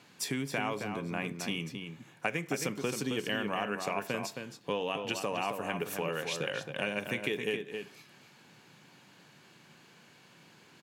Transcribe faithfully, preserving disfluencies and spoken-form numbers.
two thousand nineteen. I think the I think simplicity, the simplicity of Aaron Roderick's, Aaron Roderick's offense, offense will allow, will just allow, just allow for him to flourish, flourish there. there. I, I think, I it, think it, it